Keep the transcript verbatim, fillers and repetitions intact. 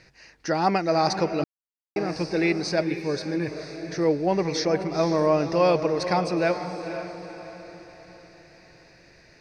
Drama in the last couple of minutes. Took the lead in the seventy-first minute through a wonderful strike from Eleanor Ryan Doyle, but it was cancelled out.